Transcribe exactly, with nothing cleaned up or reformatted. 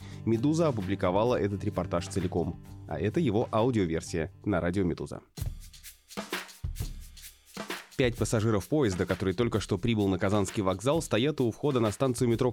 «Медуза» опубликовала этот репортаж целиком, а это его аудиоверсия на радио «Медуза». Пять пассажиров поезда, который только что прибыл на Казанский вокзал, стоят у входа на станцию метро